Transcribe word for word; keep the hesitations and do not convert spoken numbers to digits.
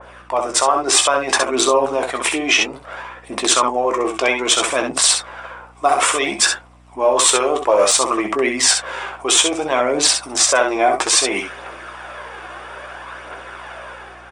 By the time the Spaniards had resolved their confusion into some order of dangerous offence, that fleet, well served by a southerly breeze, was through the Narrows and standing out to sea.